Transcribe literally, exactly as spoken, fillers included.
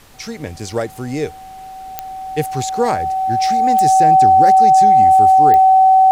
treatment is right for you. If prescribed, your treatment is sent directly to you for free.